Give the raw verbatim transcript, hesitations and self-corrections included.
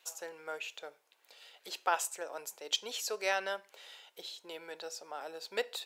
basteln möchte. Ich bastel on stage nicht so gerne. Ich nehme das immer alles mit